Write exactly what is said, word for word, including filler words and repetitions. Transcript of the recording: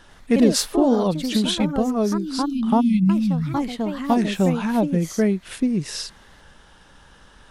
It is full of juicy bugs. I, I shall have a great feast.